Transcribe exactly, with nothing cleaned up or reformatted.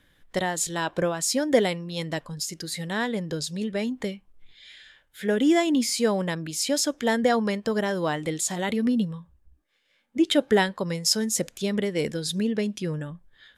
Tras la aprobación de la enmienda constitucional en dos mil veinte, Florida inició un ambicioso plan de aumento gradual del salario mínimo. Dicho plan comenzó en septiembre de dos mil veintiuno